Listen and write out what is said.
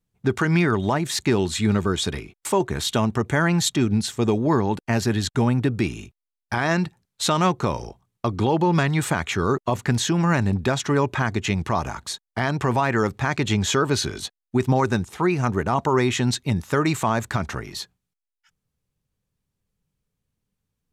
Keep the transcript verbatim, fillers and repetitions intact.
the premier life skills university focused on preparing students for the world as it is going to be. And Sonoco, a global manufacturer of consumer and industrial packaging products and provider of packaging services with more than three hundred operations in thirty-five countries.